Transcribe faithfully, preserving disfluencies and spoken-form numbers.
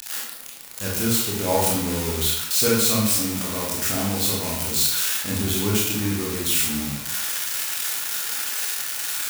At this, the dolphin rose, said something about the trammels of office, and his wish to be released from them.